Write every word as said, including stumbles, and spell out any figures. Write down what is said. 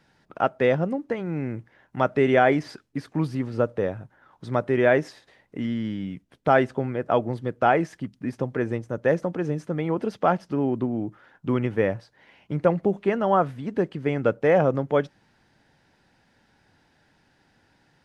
A Terra não tem materiais exclusivos da Terra. Os materiais e tais como me- alguns metais que estão presentes na Terra estão presentes também em outras partes do, do, do universo. Então, por que não a vida que vem da Terra não pode